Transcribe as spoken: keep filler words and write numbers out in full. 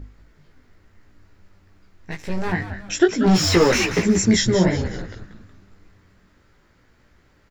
Афина, что ты несешь? Это не смешно анекдот.